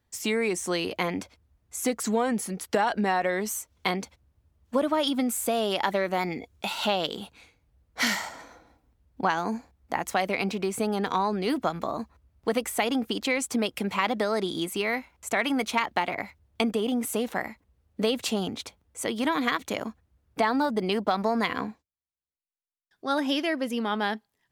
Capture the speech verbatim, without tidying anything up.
seriously, and six one since that matters, and what do I even say other than, hey? Well, that's why they're introducing an all-new Bumble, with exciting features to make compatibility easier, starting the chat better, and dating safer. They've changed, so you don't have to. Download the new Bumble now. Well, hey there, busy mama.